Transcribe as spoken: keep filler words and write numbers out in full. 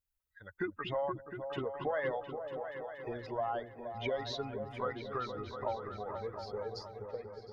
And a Cooper's hog to a quail is like Jason and Freddy Krueger's Baltimore. It's, it's,